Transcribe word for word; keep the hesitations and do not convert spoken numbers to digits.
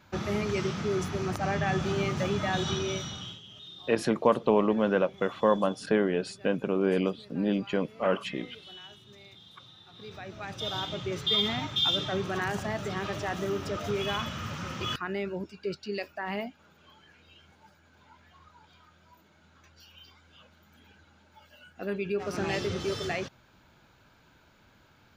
ये देखिए इसमें मसाला डाल दिए, दही डाल दिए. Es el cuarto volumen de la Performance Series dentro de los Neil Young Archives. अपनी बाईपास चौराहा पर बेचते हैं. अगर कभी बनारस आए तो यहाँ का चाट जरूर चखिएगा. ये खाने में बहुत ही टेस्टी लगता है. अगर वीडियो पसंद आए तो वीडियो को लाइक